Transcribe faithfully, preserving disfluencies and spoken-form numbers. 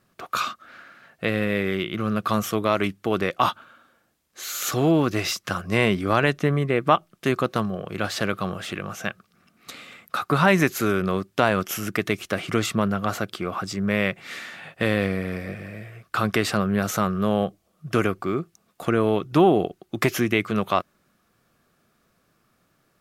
とか、えー、いろんな感想がある一方で、あ、そうでしたね、言われてみればという方もいらっしゃるかもしれません。核廃絶の訴えを続けてきた広島、長崎をはじめ、えー、関係者の皆さんの努力、これをどう受け継いでいくのか。